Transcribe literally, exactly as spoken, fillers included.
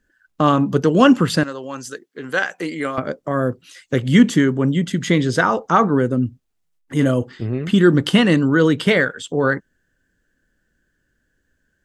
Um, but the one percent of the ones that invest, you know, are like YouTube. When YouTube changes al- algorithm, you know, mm-hmm. Peter McKinnon really cares, or